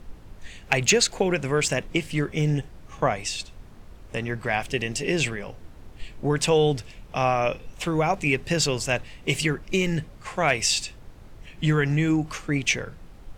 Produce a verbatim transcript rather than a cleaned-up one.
I just quoted the verse that if you're in Christ, then you're grafted into Israel. We're told uh, throughout the epistles that if you're in Christ, you're a new creature.